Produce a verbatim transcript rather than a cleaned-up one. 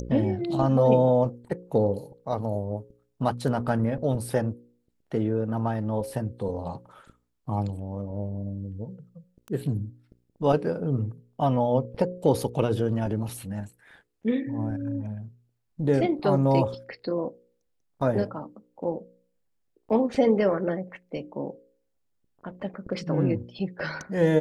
ええ、えあはい。の、結構、あの、街中に温泉っていう名前の銭湯は、あの、うん、わうん、あの、結構そこら中にありますね。うーはいん。で、銭湯あの、って聞くと、はい。なんか、こう、温泉ではなくて、こう、あったかくしたお湯っうん。ていうか